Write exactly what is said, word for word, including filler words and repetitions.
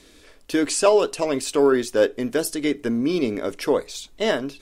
to excel at telling stories that investigate the meaning of choice, and